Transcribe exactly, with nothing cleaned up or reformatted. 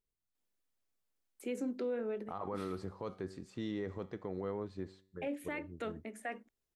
Sí, es un tube verde. Ah, bueno, los ejotes, sí, sí, ejote con huevos sí es, me- por eso Exacto, sí. exacto.